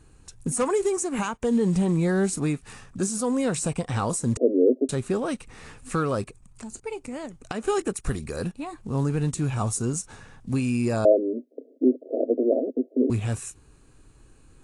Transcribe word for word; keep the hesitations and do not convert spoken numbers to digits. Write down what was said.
So many things have happened in ten years. We've, this is only our second house in ten years, which I feel like for like... That's pretty good. I feel like that's pretty good. Yeah. We've only been in two houses. We, um, we've traveled a lot. We have